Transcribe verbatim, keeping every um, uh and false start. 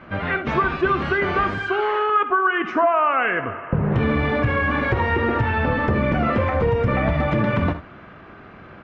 Introducing the Slippery Tribe!